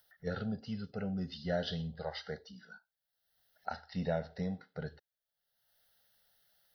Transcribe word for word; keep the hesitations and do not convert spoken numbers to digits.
é remetido para uma viagem introspectiva. Há que tirar tempo para